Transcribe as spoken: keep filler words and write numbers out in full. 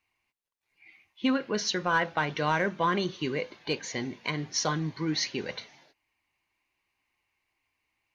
Hewitt was survived by daughter Bonnie Hewitt Dixon and son Bruce Hewitt.